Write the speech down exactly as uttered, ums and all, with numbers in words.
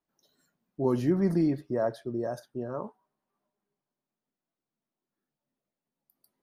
Would you believe he actually asked me out?